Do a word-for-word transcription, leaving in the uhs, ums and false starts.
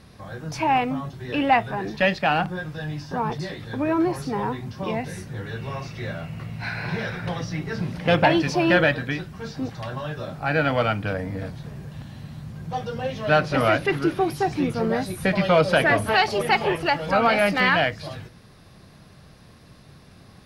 ten, eleven. Change scanner. Right. Are we on this now? Yes. Go back to, go back to be. I don't know what I'm doing here. That's all right. fifty-four seconds on this. fifty-four seconds. So thirty seconds left on this now. What am I going to do next?